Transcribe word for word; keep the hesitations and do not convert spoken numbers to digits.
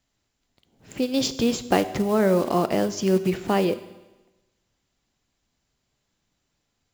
Finish this by tomorrow or else you'll be fired.